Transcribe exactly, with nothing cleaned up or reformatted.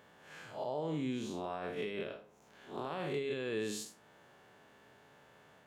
I'll use Live A D A. Live A D A is